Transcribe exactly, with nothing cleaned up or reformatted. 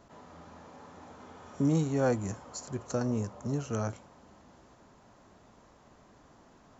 miyagi скриптонит не жаль